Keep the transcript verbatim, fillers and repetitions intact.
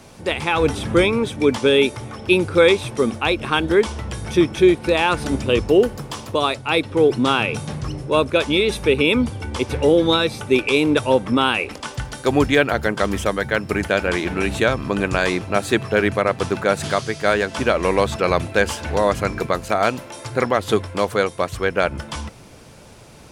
That Howard Springs would be increased from eight hundred to two thousand people by April, May. Well, I've got news for him. It's almost the end of May. Kemudian akan kami sampaikan berita dari Indonesia mengenai nasib dari para petugas K P K yang tidak lolos dalam tes wawasan kebangsaan, termasuk Novel Baswedan.